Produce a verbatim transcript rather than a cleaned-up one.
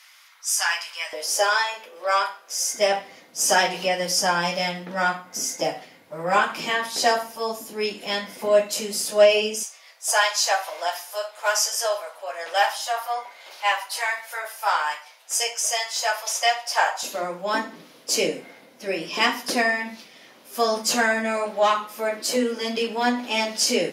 Side together, side, rock, step, side together, side, and rock, step. Rock, half shuffle, three and four, two sways. Side shuffle, left foot crosses over, quarter left shuffle, half turn for five. Six and shuffle, step, touch for one, two, three. Half turn, full turn or walk for two, Lindy, one and two.